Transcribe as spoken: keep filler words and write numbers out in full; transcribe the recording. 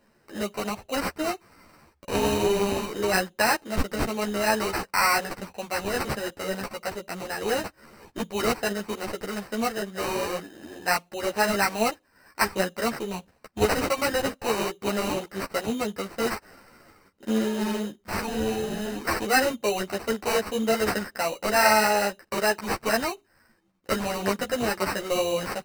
lo que nos cueste, eh, lealtad, nosotros somos leales a nuestros compañeros y sobre todo en nuestro caso también a Dios, y pureza, es decir, nosotros nos hacemos desde la pureza del amor hacia el próximo, y esos son valores que tiene el cristianismo. Entonces, mmm, si, si Baden-Powell, que fue el que fundó los Scouts, era, era cristiano, el movimiento tenía que serlo exactamente